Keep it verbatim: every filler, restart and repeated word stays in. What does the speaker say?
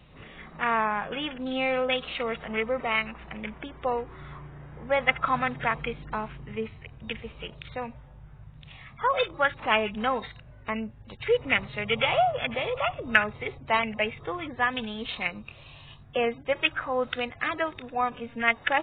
uh, live near lake shores and riverbanks, and the people with the common practice of this deficit. So, how it was diagnosed and the treatment. So, the, di the diagnosis done by stool examination is difficult when adult worm is not present